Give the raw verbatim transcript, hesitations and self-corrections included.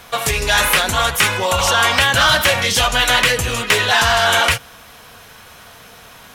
Fingers are not equal. Shine and not take the shop and I do the laugh.